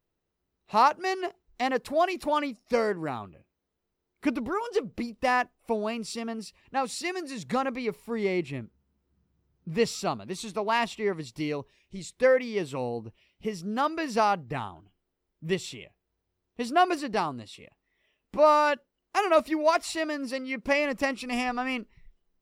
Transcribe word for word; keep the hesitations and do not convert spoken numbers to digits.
Hotman, and a twenty twenty third rounder. Could the Bruins have beat that for Wayne Simmonds? Now, Simmonds is going to be a free agent this summer. This is the last year of his deal. He's thirty years old. His numbers are down this year. His numbers are down this year. But, I don't know, if you watch Simmonds and you're paying attention to him, I mean,